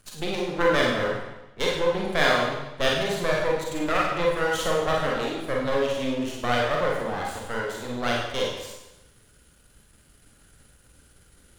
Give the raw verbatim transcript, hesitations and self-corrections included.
being remembered, it will be found that his methods do not differ so utterly from those used by other philosophers in like case.